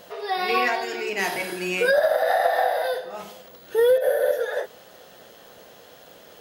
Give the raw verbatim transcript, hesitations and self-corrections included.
Lina tuloy natin, Lin.